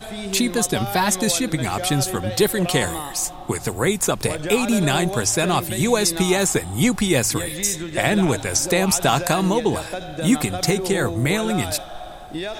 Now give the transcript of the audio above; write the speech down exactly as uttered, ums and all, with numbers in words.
Cheapest and fastest shipping options from different carriers, with rates up to eighty-nine percent off U S P S and U P S rates. And with the Stamps dot com mobile app, you can take care of mailing and